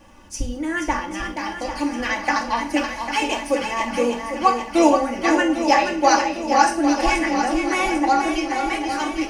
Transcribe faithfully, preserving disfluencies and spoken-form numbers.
ชี้หน้าด่าหน้าด่าโต๊ะทำงานกลางออฟฟิศให้เด็กฝึกงานดูว่ากรูเนี่ยมันใหญ่กว่าบอสคนนี้แค่ไหนแล้วแม่บอสคนนี้แม่ทำผิด